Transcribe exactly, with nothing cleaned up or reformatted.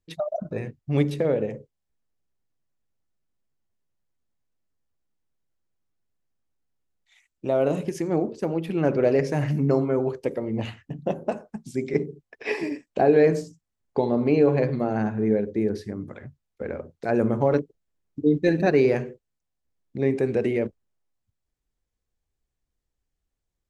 Chévere, muy chévere. La verdad es que sí me gusta mucho la naturaleza, no me gusta caminar. Así que tal vez con amigos es más divertido siempre, pero a lo mejor lo intentaría, lo intentaría.